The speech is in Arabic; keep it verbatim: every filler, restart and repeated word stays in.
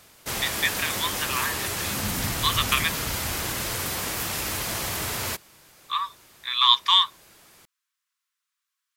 المتر المنظر العام المنظر بتاع المتر. اه اللي غلطان